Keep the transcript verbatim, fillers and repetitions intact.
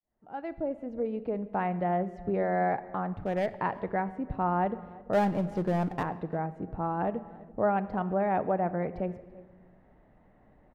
Other places where you can find us, we are on Twitter at Degrassi Pod. We're on Instagram at Degrassi Pod. We're on Tumblr at Whatever It Takes